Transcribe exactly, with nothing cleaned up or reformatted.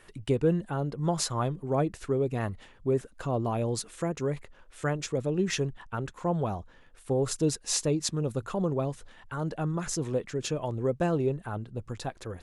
Gibbon and Mosheim right through again, with Carlyle's Frederick, French Revolution and Cromwell, Forster's Statesmen of the Commonwealth, and a massive literature on the rebellion and the Protectorate.